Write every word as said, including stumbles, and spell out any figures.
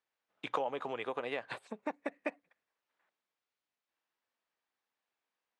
¿Y cómo me comunico con ella?